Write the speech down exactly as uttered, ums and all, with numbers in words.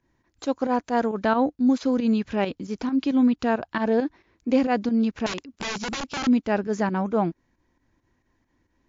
चकराता र'डआव मुसौरीनिफ्राय जिथाम किल'मिटार आरो देहरादूननिफ्राय ब्रैजिबा किल'मिटार गोजानाव दं।